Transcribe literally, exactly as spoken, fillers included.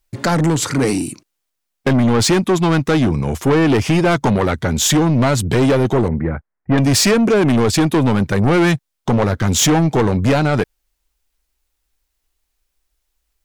Carlos Rey. En mil novecientos noventa y uno fue elegida como la canción más bella de Colombia y en diciembre de mil novecientos noventa y nueve como la canción colombiana de